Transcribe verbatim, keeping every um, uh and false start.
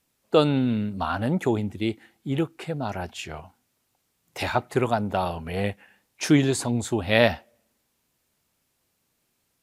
어떤 많은 교인들이 이렇게 말하죠. 대학 들어간 다음에 주일 성수해.